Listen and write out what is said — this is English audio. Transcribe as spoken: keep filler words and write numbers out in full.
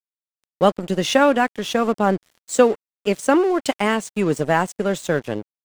Welcome to the show, Doctor Shovappan. So if someone were to ask you as a vascular surgeon,